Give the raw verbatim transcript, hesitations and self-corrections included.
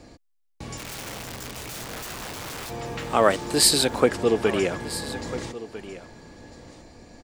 Alright, this is a quick little video. This is a quick little video.